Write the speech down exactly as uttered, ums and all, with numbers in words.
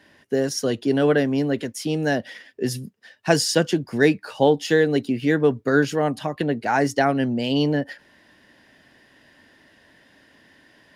this, like, you know what I mean? Like a team that is has such a great culture, and like you hear about Bergeron talking to guys down in Maine.